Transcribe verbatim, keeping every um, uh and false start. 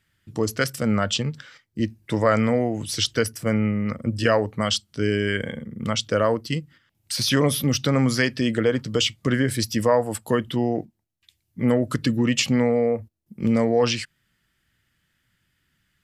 по естествен начин и това е много съществен дял от нашите, нашите работи. Със сигурност Нощта на музеите и галериите беше първият фестивал, в който много категорично наложих